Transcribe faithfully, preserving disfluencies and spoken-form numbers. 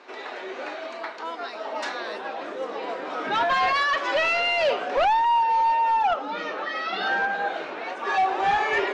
Oh my God. Mama!